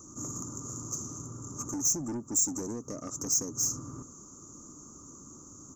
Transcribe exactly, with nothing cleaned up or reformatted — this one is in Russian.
Включи группу «Сигарета Автосекс».